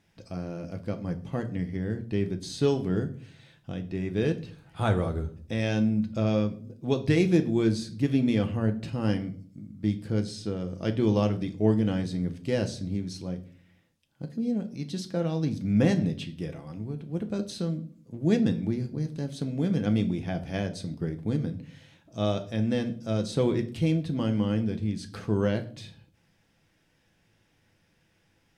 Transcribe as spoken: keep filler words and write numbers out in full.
Uh, I've got my partner here, David Silver. Hi, David. Hi, Raghu. And, uh, well, David was giving me a hard time because uh, I do a lot of the organizing of guests, and he was like, how come, you know, you just got all these men that you get on? What what about some women? We we have to have some women. I mean, we have had some great women. Uh, and then, uh, so it came to my mind that he's correct.